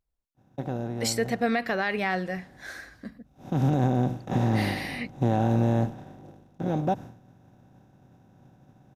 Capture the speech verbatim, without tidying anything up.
Ne kadar İşte geldi? tepeme kadar geldi. Yani bilmiyorum, ben